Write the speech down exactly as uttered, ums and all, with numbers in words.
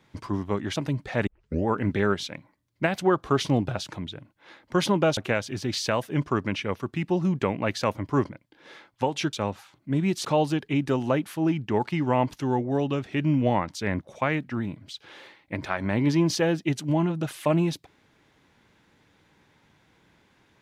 improve about, you're something petty or embarrassing. That's where Personal Best comes in. Personal Best Podcast is a self-improvement show for people who don't like self-improvement. Vulture Self, maybe it calls it a delightfully dorky romp through a world of hidden wants and quiet dreams. And Time Magazine says it's one of the funniest